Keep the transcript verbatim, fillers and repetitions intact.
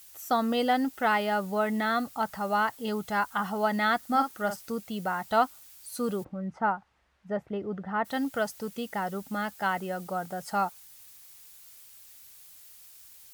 सम्मेलन प्रायः वर्णम अथवा एउटा आह्वानात्मक प्रस्तुतिबाट सुरु हुन्छ जसले उद्घाटन प्रस्तुतिका रूपमा कार्य गर्दछ।